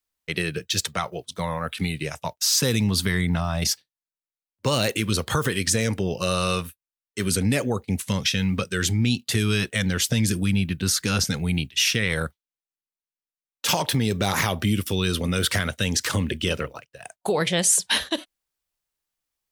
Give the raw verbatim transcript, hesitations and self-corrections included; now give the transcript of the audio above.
just about what was going on in our community. I thought the setting was very nice, but it was a perfect example of it was a networking function, but there's meat to it. And there's things that we need to discuss and that we need to share. Talk to me about how beautiful it is when those kind of things come together like that. Gorgeous.